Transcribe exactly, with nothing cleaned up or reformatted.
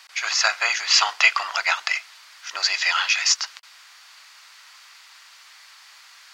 Je savais, je sentais qu'on me regardait. Je n'osais faire un geste.